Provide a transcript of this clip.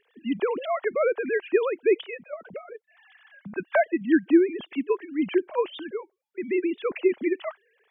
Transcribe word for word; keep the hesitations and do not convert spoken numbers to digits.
You don't talk about it, then they feel like they can't talk about it. The fact that you're doing this, people can read your posts and go, maybe it's okay for me to talk.